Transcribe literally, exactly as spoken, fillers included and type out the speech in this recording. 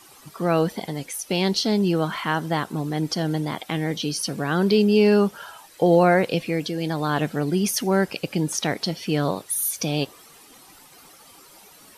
growth and expansion, you will have that momentum and that energy surrounding you. Or if you're doing a lot of release work, it can start to feel stagnant.